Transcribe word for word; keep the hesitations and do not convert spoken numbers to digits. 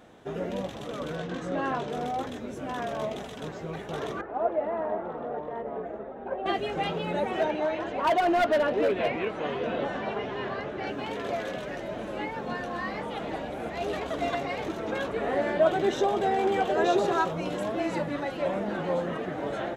Smile, girl. Smile. Oh, yeah. Have you right here? I don't know, but I'll take it. Beautiful, yeah. Over the shoulder, any over the shoulder. Please, please, you'll be my favorite.